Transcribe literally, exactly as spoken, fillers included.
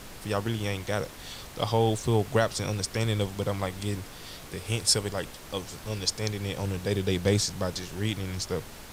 Y'all really ain't got the whole full grasp and understanding of it, but I'm like getting the hints of it, like of understanding it on a day-to-day basis by just reading and stuff.